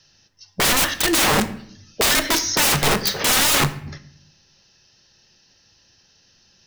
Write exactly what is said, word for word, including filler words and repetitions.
One afternoon, one of his servants flew up